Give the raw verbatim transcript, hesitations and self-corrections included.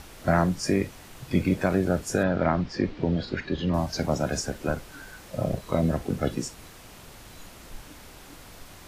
v rámci digitalizace, v rámci průmyslu čtyři tečka nula třeba za deset let kolem roku dva tisíce.